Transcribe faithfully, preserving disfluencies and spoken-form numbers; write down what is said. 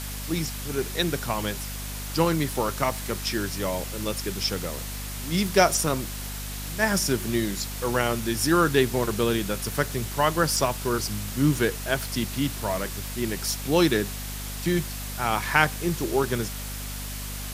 please put it in the comments. Join me for a coffee cup cheers, y'all, and let's get the show going. We've got some massive news around the zero-day vulnerability that's affecting Progress Software's MOVEit F T P product that's being exploited to uh, hack into organizations